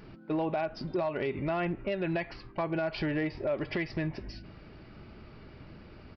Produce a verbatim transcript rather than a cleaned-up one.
Below that, one dollar eighty-nine, and their next Fibonacci retrace, uh, retracement